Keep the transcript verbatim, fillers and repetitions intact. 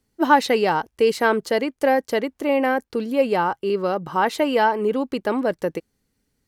भाषया तेषां चरित्र चरित्रेण तुल्यया एव भाषया निरूपितं वर्तते।